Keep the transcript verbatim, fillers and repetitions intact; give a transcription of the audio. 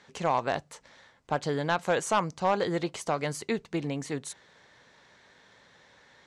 kravet. Partierna för samtal i riksdagens utbildningsutskott